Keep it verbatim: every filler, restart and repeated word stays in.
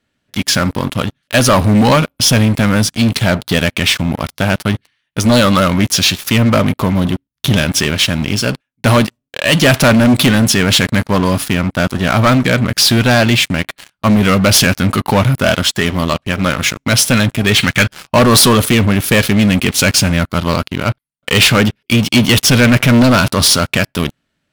szempont, hogy ez a humor, szerintem ez inkább gyerekes humor. Tehát, hogy ez nagyon-nagyon vicces egy filmben, amikor mondjuk kilenc évesen nézed, de hogy egyáltalán nem kilenc éveseknek való a film, tehát ugye avantgárd, meg szürreális, meg amiről beszéltünk a korhatáros téma alapján, nagyon sok mesztelenkedés, meg hát arról szól a film, hogy a férfi mindenképp szexelni akar valakivel. És hogy így, így egyszerűen nekem nem állt össze a kettő, hogy